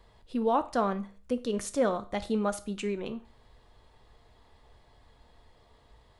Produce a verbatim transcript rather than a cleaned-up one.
He walked on, thinking still that he must be dreaming.